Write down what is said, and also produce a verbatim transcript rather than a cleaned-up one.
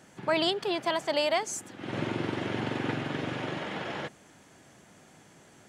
Marlene, can you tell us the latest?